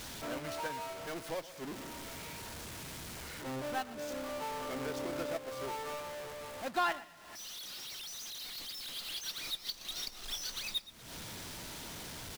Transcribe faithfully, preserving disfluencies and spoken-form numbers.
É um instante, é um fósforo. Vamos. Vamos, a segunda já passou. Agora!